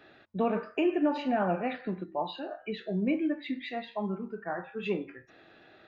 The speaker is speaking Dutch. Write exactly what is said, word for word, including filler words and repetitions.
Door het internationale recht toe te passen is onmiddellijk succes van de routekaart verzekerd.